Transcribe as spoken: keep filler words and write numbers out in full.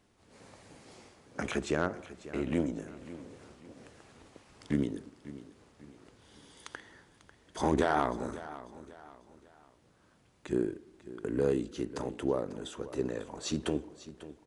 Un chrétien est lumineux. Lumineux. Prends garde que l'œil qui est en toi ne soit ténèbres. Si ton